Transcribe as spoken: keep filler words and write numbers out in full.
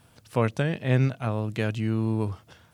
Fortin, and I'll get you